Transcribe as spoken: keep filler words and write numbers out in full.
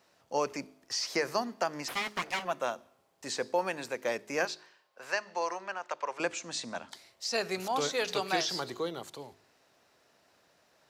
ότι σχεδόν τα μισά επαγγέλματα της επόμενης δεκαετίας δεν μπορούμε να τα προβλέψουμε σήμερα. Σε δημόσιες δομές. Το πιο σημαντικό είναι αυτό.